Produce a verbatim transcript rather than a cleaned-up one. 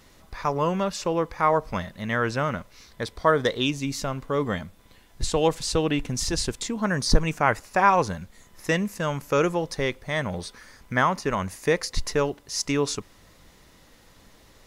Paloma Solar Power Plant in Arizona as part of the A Z Sun program. The solar facility consists of two hundred seventy-five thousand thin-film photovoltaic panels mounted on fixed-tilt steel support.